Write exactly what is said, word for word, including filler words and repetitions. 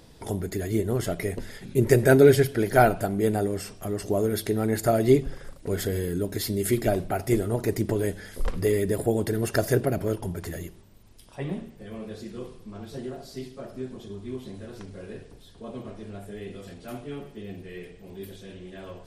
competir allí, ¿no? O sea que intentándoles explicar también a los a los jugadores que no han estado allí, pues eh, lo que significa el partido, ¿no? Qué tipo de, de, de juego tenemos que hacer para poder competir allí. Jaime, tenemos necesito. Manresa lleva seis partidos consecutivos en casa sin perder, cuatro partidos en la A C B y dos en Champions, vienen de, como dices, ser eliminado